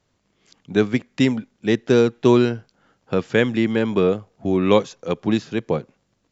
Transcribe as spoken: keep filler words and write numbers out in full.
the victim later told her family member who lodged a police report